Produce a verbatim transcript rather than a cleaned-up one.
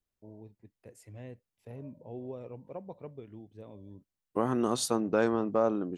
والتقسيمات، فاهم؟ هو رب ربك رب قلوب زي ما بيقولوا. واحنا اصلا دايما بقى اللي